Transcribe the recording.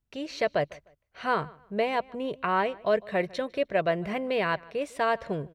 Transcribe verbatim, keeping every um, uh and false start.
की शपथ, हाँ, मैं अपनी आय और खर्चों के प्रबंधन में आपके साथ हूँ।